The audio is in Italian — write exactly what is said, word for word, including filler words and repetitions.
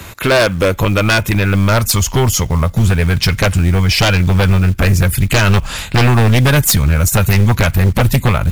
club condannati nel marzo scorso con l'accusa di aver cercato di rovesciare il governo del paese africano. La loro liberazione era stata invocata in particolare